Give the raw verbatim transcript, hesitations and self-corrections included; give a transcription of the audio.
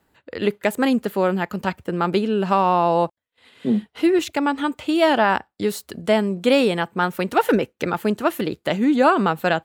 lyckas man inte få den här kontakten man vill ha och mm. hur ska man hantera just den grejen att man får inte vara för mycket, man får inte vara för lite. Hur gör man för att